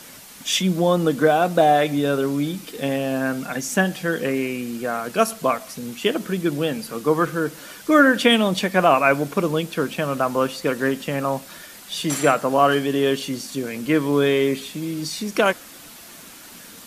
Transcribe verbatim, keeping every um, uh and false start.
She won the grab bag the other week, and I sent her a uh, Gust Box, and she had a pretty good win. So go over to her, go over to her channel and check it out. I will put a link to her channel down below. She's got a great channel. She's got the lottery videos. She's doing giveaways. She's she's got